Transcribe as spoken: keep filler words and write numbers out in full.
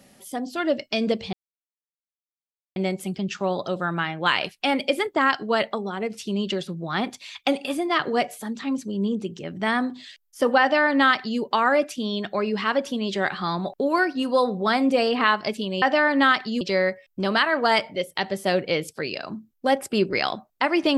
some sort of independence and control over my life. And isn't that what a lot of teenagers want? And isn't that what sometimes we need to give them? So whether or not you are a teen or you have a teenager at home, or you will one day have a teenager, whether or not you, no matter what, this episode is for you. Let's be real. Everything